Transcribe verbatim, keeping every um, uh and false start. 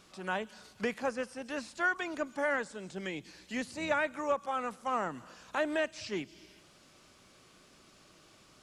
tonight because it's a disturbing comparison to me. You see, I grew up on a farm. I met sheep.